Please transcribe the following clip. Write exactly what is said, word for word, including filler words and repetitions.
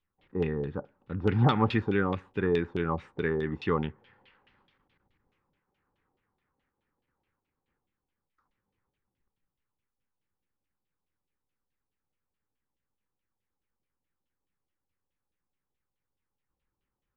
E cioè, aggiorniamoci sulle nostre, sulle nostre visioni.